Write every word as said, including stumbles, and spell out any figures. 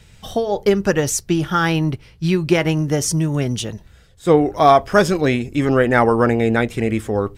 whole impetus behind you getting this new engine? So uh, presently, even right now, we're running a nineteen eighty-four